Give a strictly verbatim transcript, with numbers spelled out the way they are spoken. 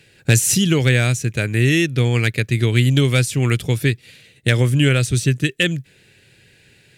Six lauréats cette année. Dans la catégorie Innovation, le trophée est revenu à la société M.